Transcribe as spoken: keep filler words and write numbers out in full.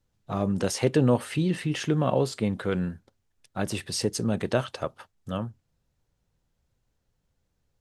Ähm, das hätte noch viel, viel schlimmer ausgehen können, als ich bis jetzt immer gedacht habe. Ne?